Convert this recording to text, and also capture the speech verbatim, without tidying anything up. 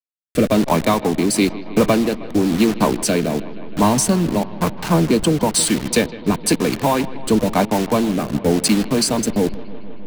菲律賓外交部表示，菲律賓一貫要求滯留馬新諾克灘嘅中國船隻立即離開。中國解放軍南部戰區三十號